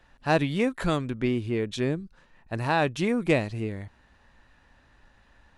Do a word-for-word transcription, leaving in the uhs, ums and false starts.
How do you come to be here, Jim? And how'd you get here?